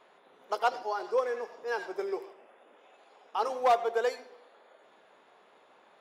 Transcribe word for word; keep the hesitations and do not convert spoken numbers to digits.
dhaqan oo aan doonayno inaan bedelno anigu waa bedelay